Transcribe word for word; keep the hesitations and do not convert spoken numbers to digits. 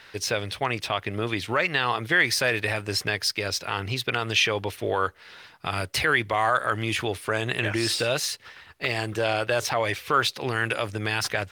at seven twenty talking movies. Right now, I'm very excited to have this next guest on. He's been on the show before. Uh, Terry Barr, our mutual friend, introduced yes. us. And uh, that's how I first learned of the mascot